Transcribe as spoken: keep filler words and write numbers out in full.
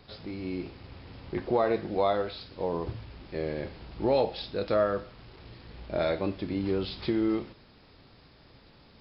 the required wires or uh, ropes that are uh, going to be used to